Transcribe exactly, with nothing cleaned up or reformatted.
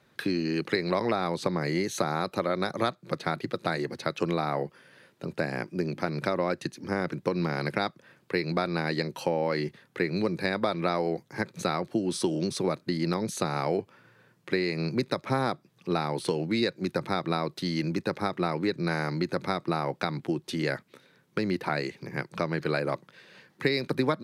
คือเพลงร้องลาวสมัยสาธารณรัฐประชาธิปไตยประชาชนลาวตั้งแต่หนึ่งพันเก้าร้อยเจ็ดสิบห้าเป็นต้นมานะครับเพลงบ้านนายังคอยเพลงม่วนแท้บ้านเราฮักสาวผู้สูงสวัสดีน้องสาวเพลงมิตรภาพลาวโซเวียตมิตรภาพลาวจีนมิตรภาพลาวเวียดนามมิตรภาพลาวกัมพูเชียไม่มีไทยนะครับก็ไม่เป็นไรหรอกเพลงปฏิวัติ